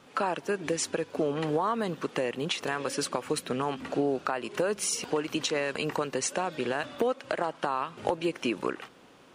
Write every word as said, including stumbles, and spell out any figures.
carte despre cum oameni puternici, Traian Băsescu a fost un om cu calități politice incontestabile, pot rata obiectivul.